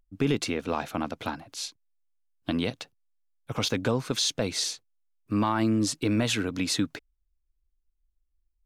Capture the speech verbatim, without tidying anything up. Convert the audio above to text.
ability of life on other planets. And yet, across the gulf of space, minds immeasurably superior